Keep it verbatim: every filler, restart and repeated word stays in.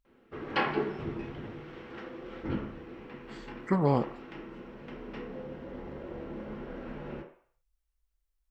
Je vois.